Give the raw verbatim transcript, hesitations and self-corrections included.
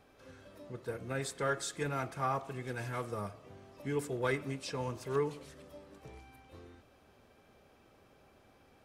with that nice dark skin on top, and you're going to have the beautiful white meat showing through.